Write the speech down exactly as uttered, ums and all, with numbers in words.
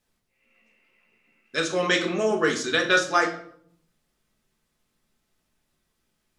That's going to make them more racist. That, that's like,